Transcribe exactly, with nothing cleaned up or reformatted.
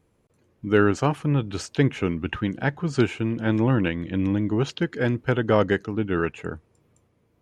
There is often a distinction between acquisition and learning in linguistic and pedagogic literature.